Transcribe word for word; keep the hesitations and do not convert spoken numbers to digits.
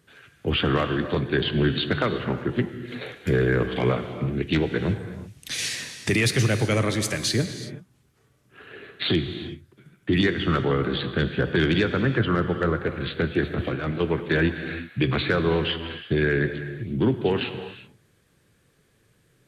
observar horizontes muy despejados, aunque, en fin, eh, ojalá me equivoque, ¿no? ¿Diries que és una època de resistència? Sí, diría que es una época de resistencia, pero diría también que es una época en la que la resistencia está fallando porque hay demasiados eh, grupos